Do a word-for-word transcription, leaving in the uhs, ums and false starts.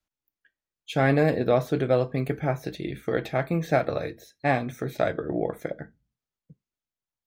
China is also developing capacity for attacking satellites and for cyber warfare.